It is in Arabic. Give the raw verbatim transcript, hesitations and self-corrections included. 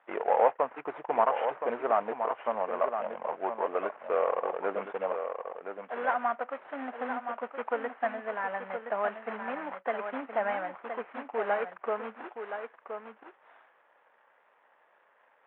واصلا سيكو سيكو معرفش لسه نزل على النت اصلا ولا لا، يعني موجود ولا لسه لازم سينما؟ لازم سينما. لا ما اعتقدش ان فيلم سيكو سيكو لسه نزل على النت، هو الفيلمين مختلفين تماما. سيكو سيكو لايت كوميدي